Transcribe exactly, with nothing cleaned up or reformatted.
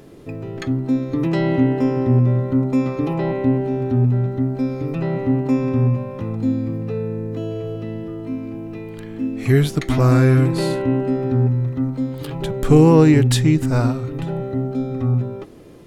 Here's the pliers to pull your teeth out.